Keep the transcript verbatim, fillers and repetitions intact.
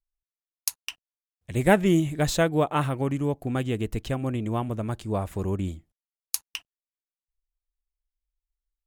Rigathi Gachagua ahagũrirwo kumagia gĩtĩ kĩa mũnini wa mũthamaki wa bũrũri.